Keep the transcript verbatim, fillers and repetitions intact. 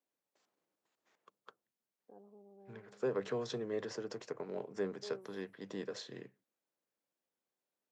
なるほどね。例えば教授にメールする時とかも全部うん。チャット ジーピーティー だし。